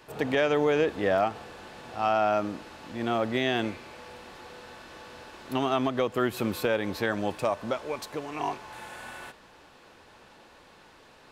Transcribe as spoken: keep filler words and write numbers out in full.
Together with it, yeah. Um, you know, again, I'm, I'm gonna go through some settings here and we'll talk about what's going on.